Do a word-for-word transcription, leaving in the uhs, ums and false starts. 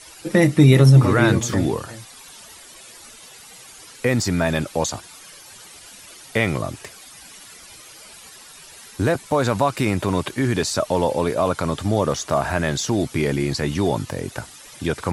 Grand Tour. Ensimmäinen osa. Englanti. Leppoisa vakiintunut yhdessäolo oli alkanut muodostaa hänen suupieliinsä juonteita, jotka